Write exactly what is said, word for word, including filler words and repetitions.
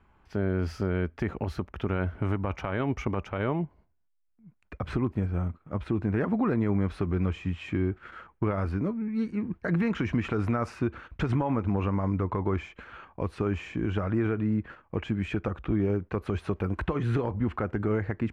z tych osób, które wybaczają, przebaczają? Absolutnie tak, absolutnie tak. Ja w ogóle nie umiem w sobie nosić urazy. No, jak większość, myślę, z nas przez moment może mam do kogoś o coś żal, jeżeli oczywiście traktuję to coś, co ten ktoś zrobił w kategoriach jakiejś